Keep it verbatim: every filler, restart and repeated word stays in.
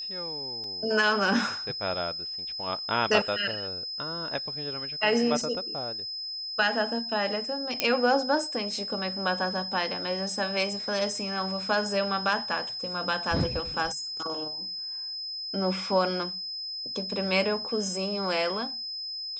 ou Não, não. separado, assim? Tipo, uma... ah, batata. Ah, é porque geralmente eu A como com batata gente, palha. batata palha também. Eu gosto bastante de comer com batata palha, mas dessa vez eu falei assim, não, vou fazer uma batata. Tem uma batata que eu faço no, no forno, que primeiro eu cozinho ela.